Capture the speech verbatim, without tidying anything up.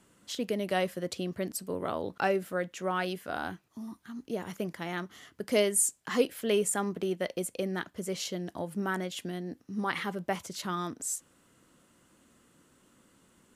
actually going to go for the team principal role over a driver. Oh, um, yeah, I think I am, because hopefully somebody that is in that position of management might have a better chance.